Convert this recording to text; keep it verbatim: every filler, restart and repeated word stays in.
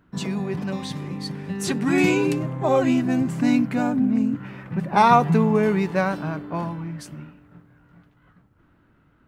You with no space to breathe or even think of me, without the worry that I'd always leave.